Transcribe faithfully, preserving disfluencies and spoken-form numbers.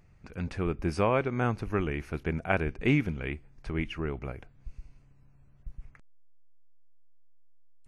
until the desired amount of relief has been added evenly to each reel blade.